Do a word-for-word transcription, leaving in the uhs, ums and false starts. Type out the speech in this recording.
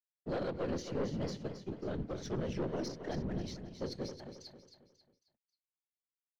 La reparació és més factible en persones joves que en maristes desgastats.